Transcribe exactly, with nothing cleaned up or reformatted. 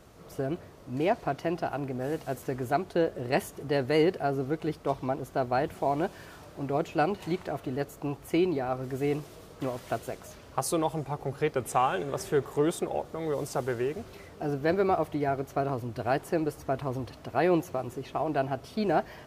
mehr Patente angemeldet als der gesamte Rest der Welt. Also wirklich doch, man ist da weit vorne. Und Deutschland liegt auf die letzten zehn Jahre gesehen nur auf Platz sechs. Hast du noch ein paar konkrete Zahlen, in was für Größenordnungen wir uns da bewegen? Also wenn wir mal auf die Jahre zweitausenddreizehn bis zweitausenddreiundzwanzig schauen, dann hat China